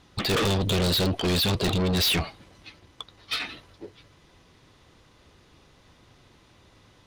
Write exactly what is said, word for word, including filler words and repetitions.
T'es hors de la zone provisoire d'élimination.